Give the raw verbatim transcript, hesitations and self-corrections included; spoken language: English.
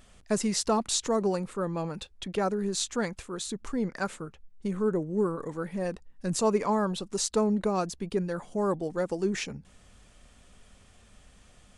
As he stopped struggling for a moment to gather his strength for a supreme effort, he heard a whir overhead and saw the arms of the stone gods begin their horrible revolution.